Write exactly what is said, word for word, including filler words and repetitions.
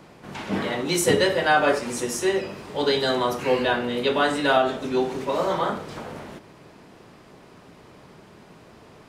Yani lisede Fenerbahçe Lisesi, o da inanılmaz problemli, yabancı dil ağırlıklı bir okul falan ama